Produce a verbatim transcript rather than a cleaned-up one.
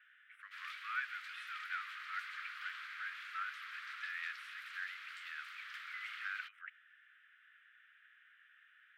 Report live episode of Architect Bridge last Wednesday at six thirty p m We had over